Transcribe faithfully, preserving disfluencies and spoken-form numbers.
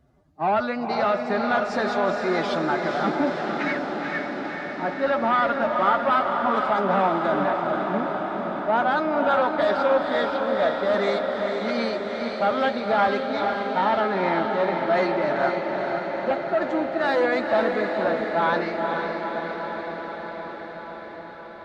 All India sinners association అక్కడ అఖిల భారత పాపాత్ముల సంఘం ఉందండి. వారందరూ ఒక అసోసియేషన్గా చేరి ఈ చల్లటి గాలికి కారణం ఏమిటి బయలుదేరారు. ఎక్కడ చూసినా ఏమీ కనిపించలేదు. కానీ